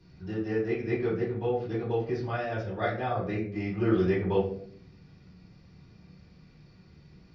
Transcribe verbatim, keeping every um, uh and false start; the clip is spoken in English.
They they they they could they could both they could both kiss my ass, and right now they they literally they could both